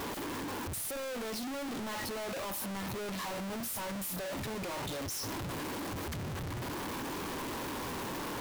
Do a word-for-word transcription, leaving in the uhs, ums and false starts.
Sir Reginald MacLeod of MacLeod had no sons but two daughters.